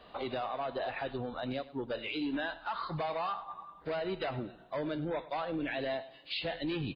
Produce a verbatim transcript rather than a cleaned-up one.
إذا أراد أحدهم أن يطلب العلم أخبر والده أو من هو قائم على شأنه